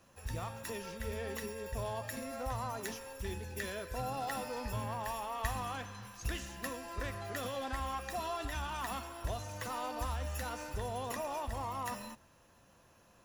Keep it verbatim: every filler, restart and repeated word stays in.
Як ти ж її покидаєш, тільки подумай. Свиснув, крикнув на коня, оставайся здорова.